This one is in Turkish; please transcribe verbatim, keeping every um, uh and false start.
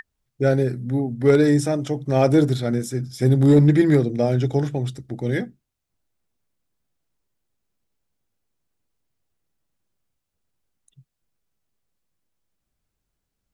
Yani bu böyle insan çok nadirdir. Hani se- senin bu yönünü bilmiyordum. Daha önce konuşmamıştık bu konuyu.